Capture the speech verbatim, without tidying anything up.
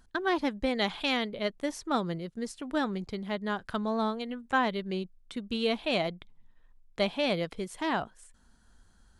I might have been a hand at this moment if Mister Wilmington had not come along and invited me to be a head, the head of his house."